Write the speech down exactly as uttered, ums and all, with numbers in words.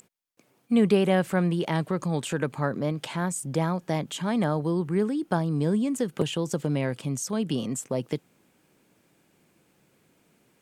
New data from the Agriculture Department casts doubt that China will really buy millions of bushels of American soybeans like the